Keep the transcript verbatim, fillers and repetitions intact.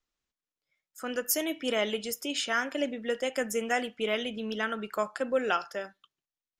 Fondazione Pirelli gestisce anche le biblioteche aziendali Pirelli di Milano Bicocca e Bollate.